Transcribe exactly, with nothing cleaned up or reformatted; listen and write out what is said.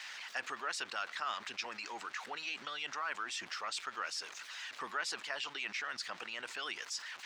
at Progressive dot com to join the over twenty-eight million drivers who trust Progressive. Progressive Casualty Insurance Company and Affiliates.